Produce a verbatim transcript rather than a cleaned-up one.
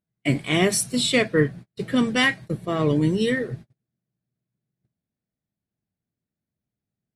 and asked the shepherd to come back the following year.